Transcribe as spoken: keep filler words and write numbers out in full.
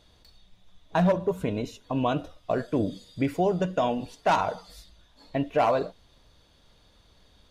I have to finish a month or two before the term starts and travel